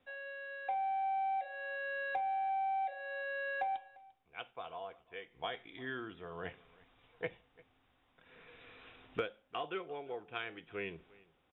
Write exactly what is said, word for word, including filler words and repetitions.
That's about all I can take. My ears are ringing. But I'll do it one more time between